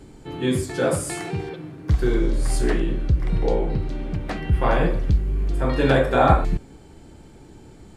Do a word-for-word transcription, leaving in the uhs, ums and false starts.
use just two, three, four, five, something like that.